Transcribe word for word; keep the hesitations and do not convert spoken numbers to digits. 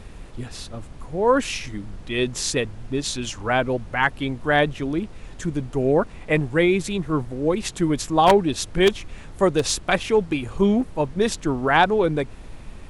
"Yes, of course you did," said Missus Rattle, backing gradually to the door and raising her voice to its loudest pitch for the special behoof of Mister Rattle and the